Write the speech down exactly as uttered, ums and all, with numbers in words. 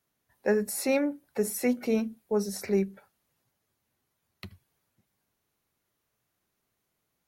That it seemed the city was asleep.